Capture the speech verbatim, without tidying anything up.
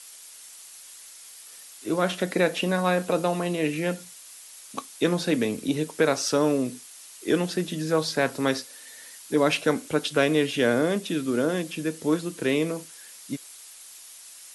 Eu acho que a creatina ela é pra dar uma energia, eu não sei bem, e recuperação, eu não sei te dizer ao certo, mas eu acho que é pra te dar energia antes, durante e depois do treino.